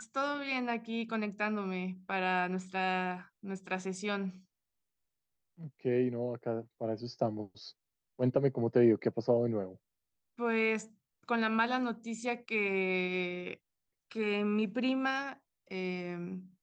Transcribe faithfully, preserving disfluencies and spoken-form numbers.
Todo bien aquí conectándome para nuestra, nuestra sesión. Ok, no, acá para eso estamos. Cuéntame cómo te digo, qué ha pasado de nuevo. Pues con la mala noticia que, que mi prima em,